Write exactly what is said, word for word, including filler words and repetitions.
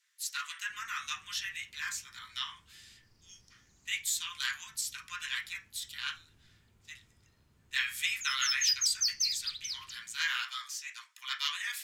Tu t'en vas tellement dans le nord. Moi, j'ai des places là, dans le nord où, dès que tu sors de la route, si t'as pas de raquette, tu cales. De vivre dans la neige comme ça, mais tes zombies ont de la misère à avancer. Donc, pour la barrière